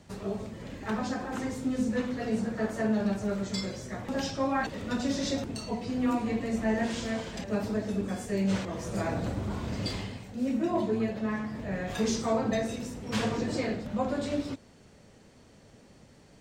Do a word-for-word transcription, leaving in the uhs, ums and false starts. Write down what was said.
A wasza praca jest niezwykle, niezwykle cenna dla całego środowiska. Ta szkoła no, cieszy się opinią jednej z najlepszych placówek edukacyjnych w Australii. Nie byłoby jednak tej szkoły bez ich współzałożycieli, bo to dzięki